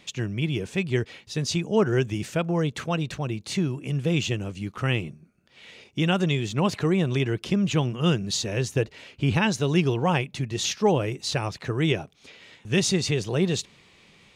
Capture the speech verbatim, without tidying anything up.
Eastern media figure since he ordered the February twenty twenty-two invasion of Ukraine. In other news, North Korean leader Kim Jong-un says that he has the legal right to destroy South Korea. This is his latest